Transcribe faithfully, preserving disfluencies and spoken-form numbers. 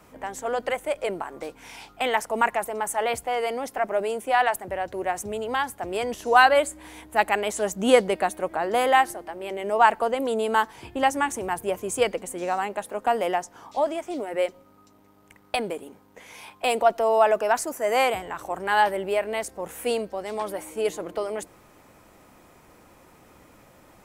tan solo trece en Bande. En las comarcas de más al este de nuestra provincia, las temperaturas mínimas también suaves, sacan esos diez de Castro Caldelas o también en Obarco de mínima, y las máximas diecisiete que se llegaban en Castro Caldelas o diecinueve en Berín. En cuanto a lo que va a suceder en la jornada del viernes, por fin podemos decir, sobre todo en nuestra